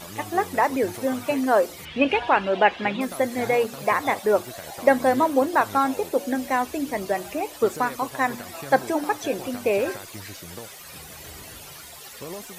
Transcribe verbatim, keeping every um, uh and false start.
Đắk Lắk đã biểu dương khen ngợi những kết quả nổi bật mà nhân dân nơi đây đã đạt được, đồng thời mong muốn bà con tiếp tục nâng cao tinh thần đoàn kết vượt qua khó khăn, tập trung phát triển kinh tế.